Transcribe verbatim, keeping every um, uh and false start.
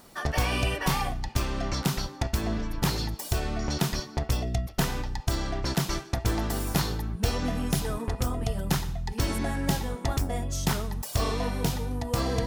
Maybe he's no Romeo, but he's my lover, one man show. Oh, oh.